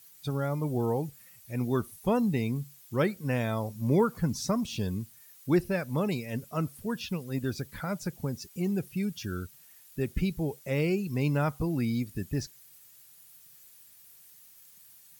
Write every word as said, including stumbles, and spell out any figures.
around the world, and we're funding right now more consumption with that money. And unfortunately, there's a consequence in the future that people, A, may not believe that this